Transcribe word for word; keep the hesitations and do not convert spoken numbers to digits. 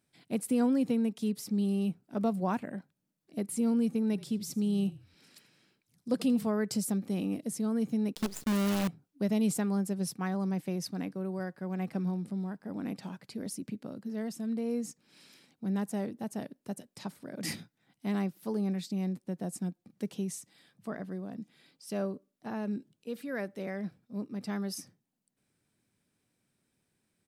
It's the only thing that keeps me above water. It's the only thing that keeps me looking forward to something. It's the only thing that keeps me with any semblance of a smile on my face when I go to work or when I come home from work or when I talk to or see people. Because there are some days when that's a that's a that's a tough road, and I fully understand that that's not the case for everyone. So um, if you're out there, oh, my timer's